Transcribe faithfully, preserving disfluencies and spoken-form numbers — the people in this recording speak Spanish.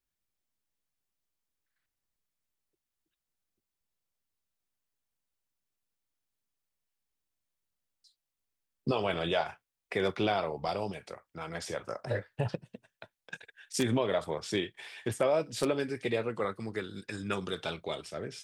No, bueno, ya, quedó claro, barómetro. No, no es cierto. Sismógrafo, sí. Estaba, solamente quería recordar como que el, el nombre tal cual, ¿sabes?